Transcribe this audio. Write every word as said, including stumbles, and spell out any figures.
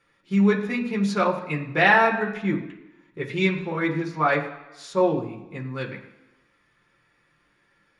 He would think himself in bad repute if he employed his life solely in living.